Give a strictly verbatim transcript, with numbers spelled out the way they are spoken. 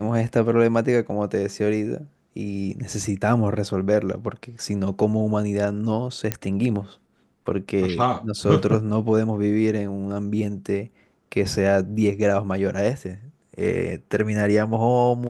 Tenemos esta problemática, como te decía ahorita, y necesitamos resolverla, porque si no, como humanidad nos extinguimos, porque Ajá. nosotros no podemos vivir en un ambiente que sea diez grados mayor a este. Eh, terminaríamos o